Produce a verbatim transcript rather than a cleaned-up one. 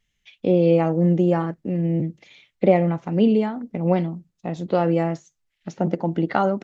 eh, algún día mm, crear una familia, pero bueno, o sea, eso todavía es bastante complicado.